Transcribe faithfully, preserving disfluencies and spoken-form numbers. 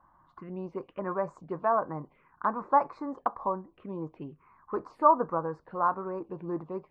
to the music in Arrested Development, and Reflections upon Community, which saw the brothers collaborate with Ludwig